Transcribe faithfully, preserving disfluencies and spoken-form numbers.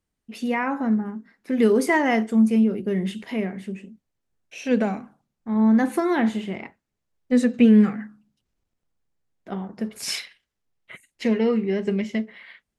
批丫鬟吗？就留下来中间有一个人是佩儿，是不是？是的，哦，那芬儿是谁呀？那是冰儿。哦，对不起，九溜鱼了，怎么是？